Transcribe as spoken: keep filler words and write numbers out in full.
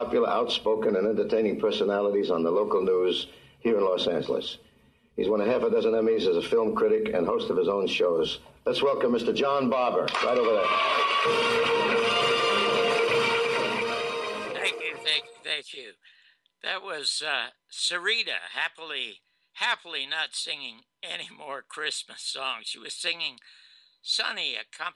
popular, outspoken, and entertaining personalities on the local news here in Los Angeles. He's won a half a dozen Emmys as a film critic and host of his own shows. Let's welcome Mister John Barber, right over there. Thank you, thank you, thank you. That was uh, Sarita, happily, happily not singing any more Christmas songs. She was singing Sonny, a